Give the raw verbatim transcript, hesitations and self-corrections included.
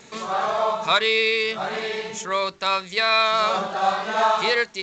Hari Shrotavya Kirti